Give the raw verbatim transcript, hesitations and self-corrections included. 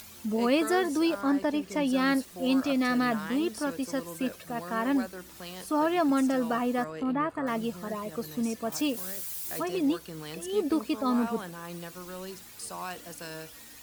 भोयेजर दुई अन्तरिक्ष यान एन्टेनामा दुई प्रतिशत सिफ्टका कारण सौर्यमण्डल बाहिर सदाका लागि हराएको सुनेपछि मैले निकै दुखित अनुभूत